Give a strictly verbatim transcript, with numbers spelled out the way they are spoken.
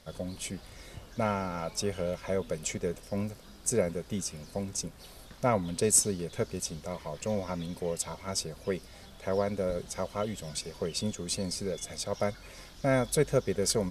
工具。那结合还有本区的风自然的地景风景，那我们这次也特别请到好中华民国茶花协会、台湾的茶花育种协会、新竹县市的产销班。那最特别的是，我们